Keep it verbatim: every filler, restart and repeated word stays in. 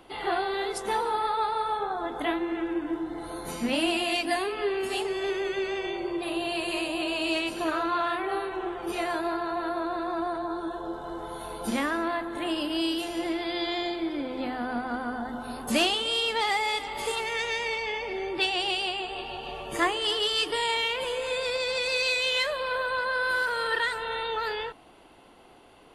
స్తోత్రం వేగం నిన్నే കാണും ഞാൻ രാത്രിയിൽ ഞാൻ ദൈവത്തിൻ്റെ കൈകളിൽ